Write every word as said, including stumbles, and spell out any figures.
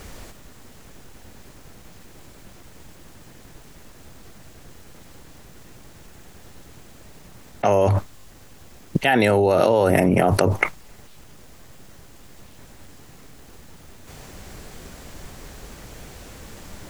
اه يعني هو اه يعني يعتبر.